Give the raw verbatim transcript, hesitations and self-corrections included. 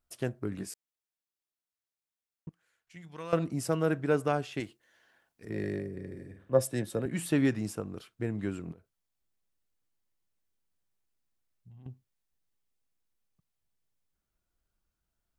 Kent bölgesi. Çünkü buraların insanları biraz daha şey, eee, nasıl diyeyim sana, üst seviyede insanlar benim gözümde. Hı hı.